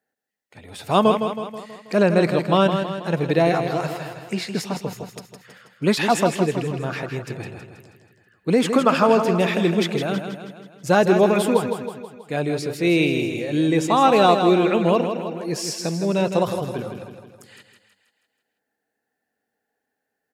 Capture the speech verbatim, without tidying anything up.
قال يوسف آمر. قال الملك لقمان أنا في البداية أبغى أفهم إيش اللي صار بالضبط، وليش حصل كذا بدون ما أحد ينتبه له، وليش كل ما حاولت إني أحل المشكلة زاد الوضع سوءا. قال يوسف إيه اللي صار يا طويل العمر يسمونه تضخم بالعمر.